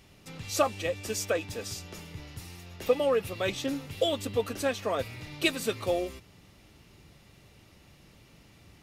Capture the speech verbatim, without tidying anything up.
subject to status. For more information or to book a test drive, give us a call